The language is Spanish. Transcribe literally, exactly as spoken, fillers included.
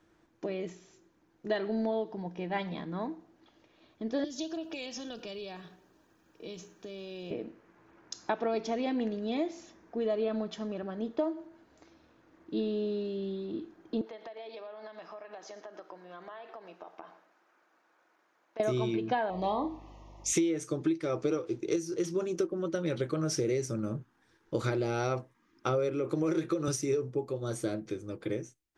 pues de algún modo como que daña, ¿no? Entonces yo creo que eso es lo que haría. Este, aprovecharía mi niñez, cuidaría mucho a mi hermanito y intentaría llevar una mejor relación tanto con mi mamá y con mi papá. Pero Sí, complicado, ¿no? sí, es complicado, pero es, es bonito como también reconocer eso, ¿no? Ojalá haberlo como reconocido un poco más antes, ¿no crees?